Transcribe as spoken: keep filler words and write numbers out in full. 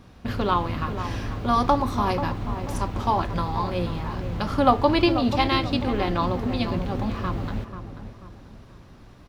คือเราไงคะเราก็ต้องมาคอยแบบซัพพอร์ตน้องอะไรอย่างเงี้ยแล้วคือเราก็ไม่ได้มีแค่หน้าที่ดูแลน้องเราก็มีอย่างอื่นที่เราต้องทำ